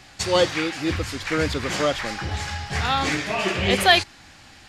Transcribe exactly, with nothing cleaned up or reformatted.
It's like to get this experience as a freshman. Um, it's like